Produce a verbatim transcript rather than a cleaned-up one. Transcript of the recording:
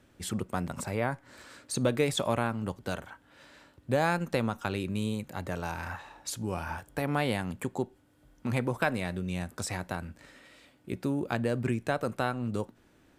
sudut pandang saya sebagai seorang dokter. Dan tema kali ini adalah sebuah tema yang cukup menghebohkan ya dunia kesehatan. Itu ada berita tentang dok